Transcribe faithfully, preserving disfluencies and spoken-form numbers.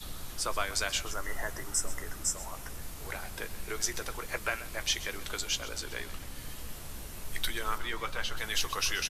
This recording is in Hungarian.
szabályozáshoz, ami heti huszonkét-huszonhat órát rögzített, akkor ebben nem sikerült közös nevezőre jutni. Itt ugye a riogatások ennél sokkal súlyos